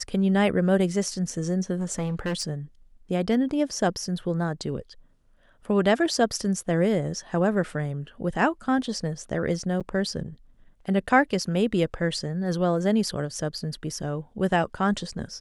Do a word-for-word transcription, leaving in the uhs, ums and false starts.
can unite remote existences into the same person. The identity of substance will not do it. For whatever substance there is, however framed, without consciousness there is no person. And a carcass may be a person, as well as any sort of substance be so, without consciousness.